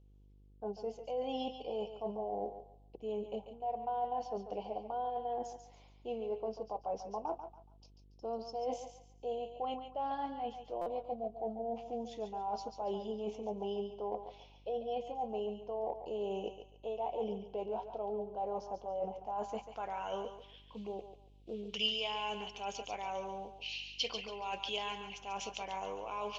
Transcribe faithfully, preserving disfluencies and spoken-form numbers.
Entonces Edith es como, tiene- es una hermana, son tres hermanas y vive con su papá y su mamá. Entonces eh, cuenta la historia como cómo funcionaba su país en ese momento. En ese momento eh, era el Imperio Austrohúngaro, o sea, todavía no estaba separado como Hungría, no estaba separado Checoslovaquia, no estaba separado Austria.